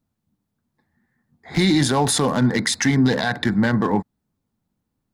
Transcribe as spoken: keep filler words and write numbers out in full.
He is also an extremely active member of